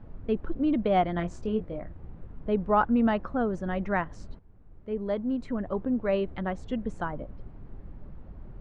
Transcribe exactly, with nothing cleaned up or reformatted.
They put me to bed and I stayed there. They brought me my clothes and I dressed. They led me to an open grave and I stood beside it.